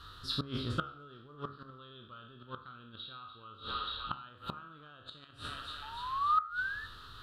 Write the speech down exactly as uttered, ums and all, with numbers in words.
Sweet. It's not really woodworking related, but I did work on it in the shop. Was I finally got a chance